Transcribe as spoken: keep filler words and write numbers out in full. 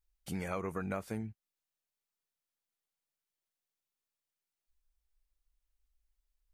Geeking out over nothing?